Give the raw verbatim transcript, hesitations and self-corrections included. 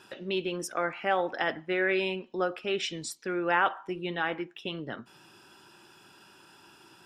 Meetings are held at varying locations throughout the United Kingdom.